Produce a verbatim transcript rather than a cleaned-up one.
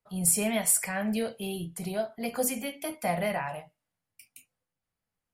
Insieme a Scandio e Ittrio le cosiddette Terre Rare.